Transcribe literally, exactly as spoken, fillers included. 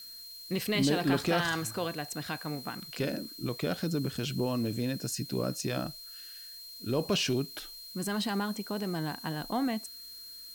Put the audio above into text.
לפני שלקחת משכורת לעצמך כמובן. כן, לוקח את זה בחשבון, מבין את הסיטואציה, לא פשוט. וזה מה שאמרתי קודם על, על האומץ,